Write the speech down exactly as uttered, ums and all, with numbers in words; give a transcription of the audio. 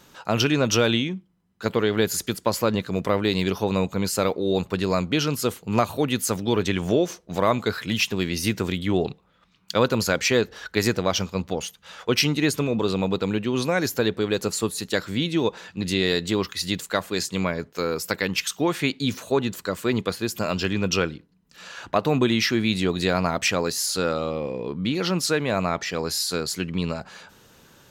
Анджелина Джоли, которая является спецпосланником Управления Верховного комиссара ООН по делам беженцев, находится в городе Львов в рамках личного визита в регион. Об этом сообщает газета «Вашингтон-Пост». Очень интересным образом об этом люди узнали, стали появляться в соцсетях видео, где девушка сидит в кафе, снимает э, стаканчик с кофе и входит в кафе непосредственно Анджелина Джоли. Потом были еще видео, где она общалась с э, беженцами, она общалась с, с людьми на